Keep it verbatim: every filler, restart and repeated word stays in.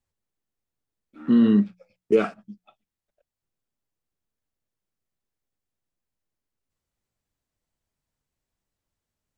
Hm. Ja.